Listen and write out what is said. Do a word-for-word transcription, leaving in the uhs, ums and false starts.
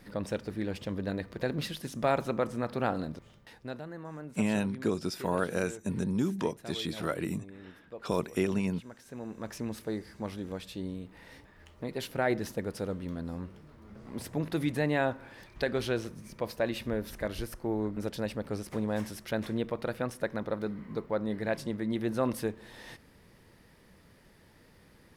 koncertów ilością wydanych płyt. Ale myślę, że to jest bardzo, bardzo naturalne. Na dany moment and goes as far as in the new book that she's writing called Alien. Maksimum, maksimum swoich możliwości. No i też frajdy z tego, co robimy. No. Z punktu widzenia tego, że powstaliśmy w Skarżysku, zaczynaliśmy jako zespół nie mający sprzętu, nie potrafiący tak naprawdę dokładnie grać, nie, nie wiedzący,